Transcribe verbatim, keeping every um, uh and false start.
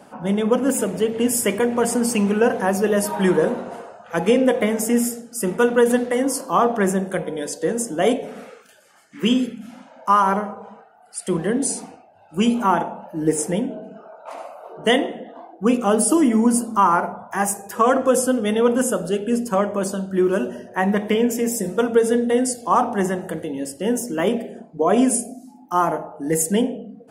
Whenever the subject is second person singular as well as plural, again the tense is simple present tense or present continuous tense. Like we are students, we are listening. Then we also use are as third person whenever the subject is third person plural and the tense is simple present tense or present continuous tense. Like boys are listening,